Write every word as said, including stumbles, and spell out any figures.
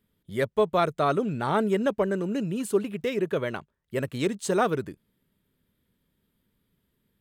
எப்ப பார்த்தாலும் நான் என்ன பண்ணணும்னு நீ சொல்லிக்கிட்டே இருக்க வேணாம், எனக்கு எரிச்சலா வருது.